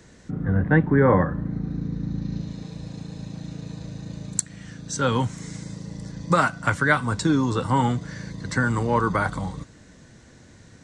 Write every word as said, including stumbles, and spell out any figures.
And I think we are. So, but I forgot my tools at home to turn the water back on.